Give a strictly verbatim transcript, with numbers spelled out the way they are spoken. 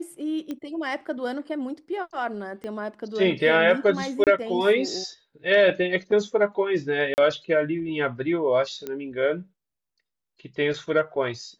E, e tem uma época do ano que é muito pior, né? Tem uma época do ano Sim, tem que é a época muito dos mais intenso. o- furacões. É, tem, é que tem os furacões, né? Eu acho que ali em abril, eu acho, se não me engano, que tem os furacões.